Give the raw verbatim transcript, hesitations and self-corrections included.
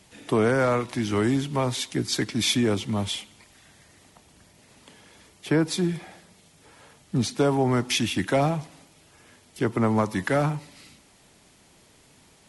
το έαρ της ζωής μας και της Εκκλησίας μας. Και έτσι νηστεύομαι ψυχικά και πνευματικά